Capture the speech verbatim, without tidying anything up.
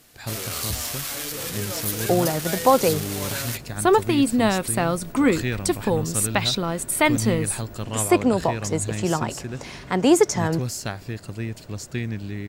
all over the body. Some of these nerve cells group to form specialised centres, signal boxes if you like, and these are termed